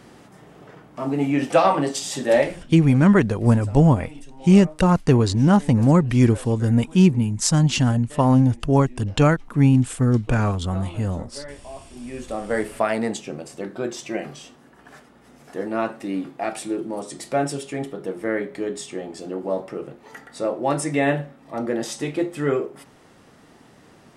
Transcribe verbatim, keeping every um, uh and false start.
I'm going to use dominance today. He remembered that when a boy, he had thought there was nothing more beautiful than the evening sunshine falling athwart the dark green fir boughs on the hills. Very often used on very fine instruments. They're good strings. They're not the absolute most expensive strings, but they're very good strings and they're well proven. So once again, I'm going to stick it through.